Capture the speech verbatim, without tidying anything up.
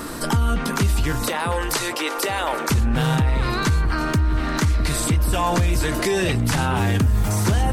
Up if you're down to get down tonight, 'cause it's always a good time.